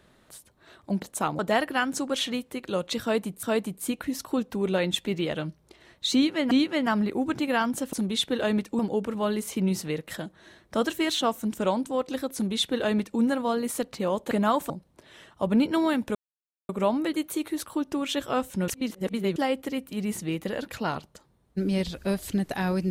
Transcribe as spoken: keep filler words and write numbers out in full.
Und zusammen von dieser Grenzüberschreitung lässt sich heute die, die Zeughauskultur inspirieren. Ski will, Ski will nämlich über die Grenzen zum Beispiel auch mit dem Oberwallis hinauswirken. Dafür arbeiten Verantwortliche zum Beispiel auch mit Unterwalliser Theater genau von. Aber nicht nur im Programm will die Zeughauskultur sich öffnen, wie die Leiterin Iris Weder erklärt. Wir öffnen auch in